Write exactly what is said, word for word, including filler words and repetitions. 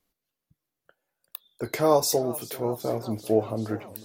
The car sold for twelve thousand four hundred.